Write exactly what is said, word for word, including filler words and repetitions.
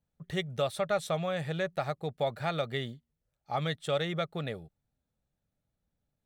ଠିକ୍ ଦଶଟା ସମୟ ହେଲେ ତାହାକୁ ପଘା ଲଗେଇ ଆମେ ଚରେଇବାକୁ ନେଉ ।